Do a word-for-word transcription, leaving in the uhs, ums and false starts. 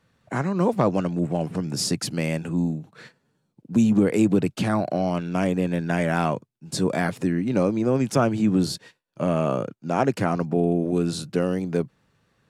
I don't know if I want to move on from the six man who we were able to count on night in and night out until after, you know, I mean, the only time he was uh, not accountable was during the